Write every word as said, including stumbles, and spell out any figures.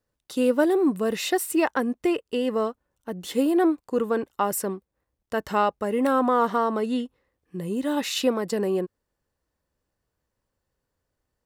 केवलं वर्षस्य अन्ते एव अध्ययनं कुर्वन् आसम्, तथा परिणामाः मयि नैराश्यम् अजनयन्।